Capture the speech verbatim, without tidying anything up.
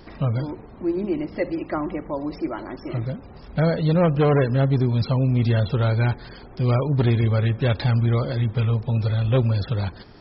ဝန်ကြီးအနေနဲ့ဆက်ပြီးအကောင့်ထဲပေါ်ဖို့ရှိပါလားရှင်ဟုတ်ကဲ့အဲအရင်တော့ပြောတဲ့အများပြည်သူဝန်ဆောင်မှုမီဒီယာဆိုတာကသူကဥပဒေတွေဘာတွေပြဋ္ဌာန်းပြီးတော့အဲဒီဘယ်လိုပုံစံလုပ်မယ်ဆိုတာ